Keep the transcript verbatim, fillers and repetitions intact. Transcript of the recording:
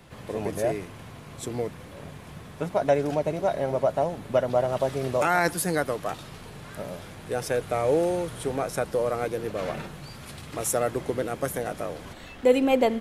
Promosi ya? Sumut. Terus Pak, dari rumah tadi Pak, yang Bapak tahu barang-barang apa aja yang dibawa? Ah, itu saya nggak tahu Pak. Uh. Yang saya tahu cuma satu orang aja yang dibawa. Masalah dokumen apa saya nggak tahu. Dari Medan.